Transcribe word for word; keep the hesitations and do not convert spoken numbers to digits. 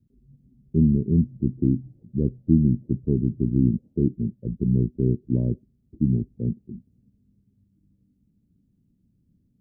In the Institute, Rushdoony supported the reinstatement of the Mosaic Law's penal sanctions.